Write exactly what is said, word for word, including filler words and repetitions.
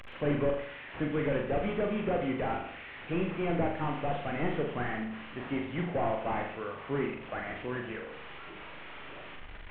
playbook, simply go to w w w dot painsgam dot com slash financial plan to see if you qualify for a free financial review.